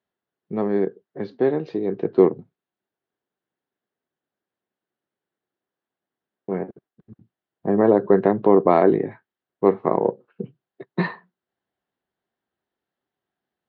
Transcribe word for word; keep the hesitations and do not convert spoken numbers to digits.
No me espera el siguiente turno. Bueno, ahí me la cuentan por válida, por favor.